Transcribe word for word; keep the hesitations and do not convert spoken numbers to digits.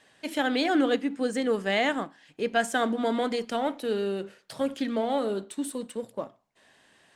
est fermé, on aurait pu poser nos verres et passer un bon moment détente, heu, tranquillement, heu, tous autour, quoi.